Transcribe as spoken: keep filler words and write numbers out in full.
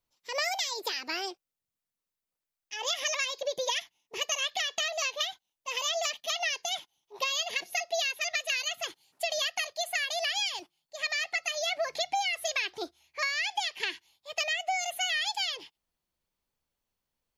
हम नहीं जाबे। अरे हलवाई की बिटिया भतरा काटा लोग है तहरे लोग के नाते गयन हफ्सल पियासल बाजारे से चिड़िया तर की साड़ी लायन कि हमार पतैया भूखी पियासी बाटी। हां देखा इतना दूर से आई गए।